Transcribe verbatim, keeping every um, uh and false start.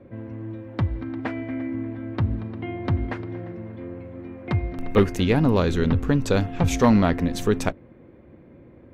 Both the analyzer and the printer have strong magnets for attaching